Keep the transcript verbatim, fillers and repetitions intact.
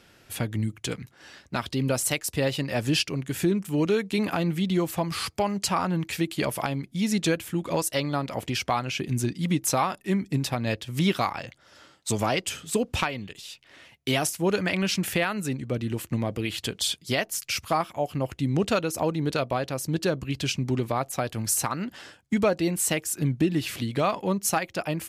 vergnügte. Nachdem das Sexpärchen erwischt und gefilmt wurde, ging ein Video vom spontanen Quickie auf einem EasyJet-Flug aus England auf die spanische Insel Ibiza im Internet viral. Soweit, so peinlich. Erst wurde im englischen Fernsehen über die Luftnummer berichtet. Jetzt sprach auch noch die Mutter des Audi-Mitarbeiters mit der britischen Boulevardzeitung Sun über den Sex im Billigflieger und zeigte ein